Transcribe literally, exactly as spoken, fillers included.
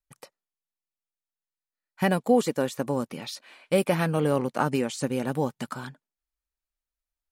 Hän on kuusitoistavuotias, eikä hän ole ollut aviossa vielä vuottakaan.